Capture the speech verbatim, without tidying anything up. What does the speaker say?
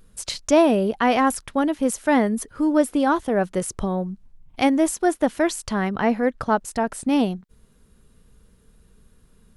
Today, I asked one of his friends who was the author of this poem, and this was the first time I heard Klopstock's name.